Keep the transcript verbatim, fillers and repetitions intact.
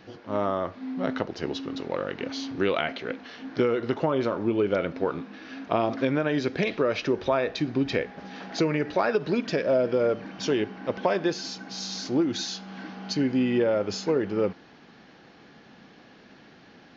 uh, a couple tablespoons of water, I guess. Real accurate. The, the quantities aren't really that important. Um, and then I use a paintbrush to apply it to the blue tape. So when you apply the blue tape, uh, the sorry, you apply this sluice to the uh, the slurry to the